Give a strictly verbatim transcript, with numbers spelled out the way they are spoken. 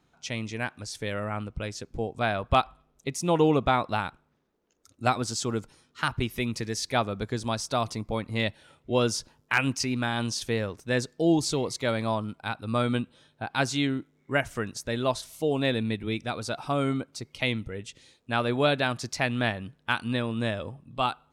change in atmosphere around the place at Port Vale. But it's not all about that. That was a sort of happy thing to discover, because my starting point here was anti-Mansfield. There's all sorts going on at the moment. Uh, as you referenced, they lost four nil in midweek. That was at home to Cambridge. Now, they were down to ten men at nil nil, but